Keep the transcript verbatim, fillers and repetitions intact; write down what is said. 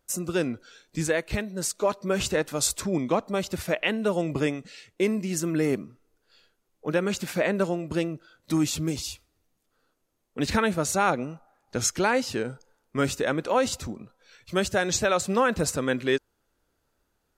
drin. Diese Erkenntnis, Gott möchte etwas tun. Gott möchte Veränderung bringen in diesem Leben. Und er möchte Veränderung bringen durch mich. Und ich kann euch was sagen, das Gleiche möchte er mit euch tun. Ich möchte eine Stelle aus dem Neuen Testament lesen.